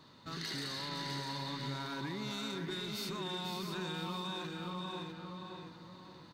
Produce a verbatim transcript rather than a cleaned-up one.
یا غریب صابرا